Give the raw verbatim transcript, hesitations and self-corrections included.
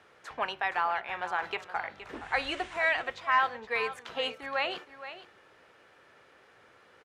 twenty-five dollar Amazon gift card. Are you the parent of a child in grades K through eight?